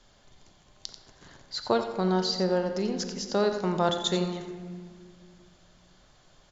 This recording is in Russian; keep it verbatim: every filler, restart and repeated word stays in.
сколько у нас в северодвинске стоит lamborghini